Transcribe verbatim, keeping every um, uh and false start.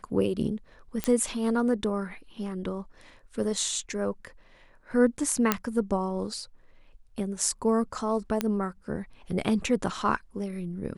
waiting, with his hand on the door handle for the stroke, heard the smack of the balls and the score called by the marker, and entered the hot glaring room.